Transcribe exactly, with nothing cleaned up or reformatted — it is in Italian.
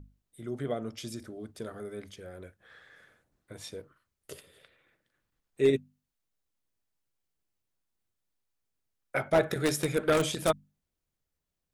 I lupi vanno uccisi tutti, una cosa del genere. Eh sì. E a parte queste che abbiamo citato.